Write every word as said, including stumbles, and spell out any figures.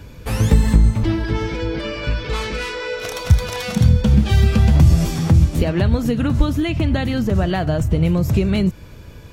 Si hablamos de grupos legendarios de baladas, tenemos que mencionar